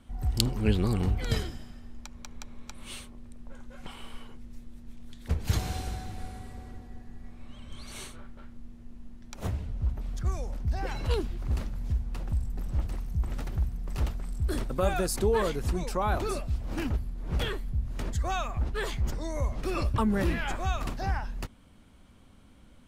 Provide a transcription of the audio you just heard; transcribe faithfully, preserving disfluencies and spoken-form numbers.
Oh, there's another one. Above this door are the three trials. I'm ready.